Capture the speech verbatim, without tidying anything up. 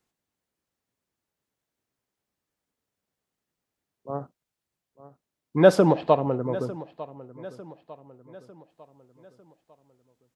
الناس المحترمة اللي موجودة.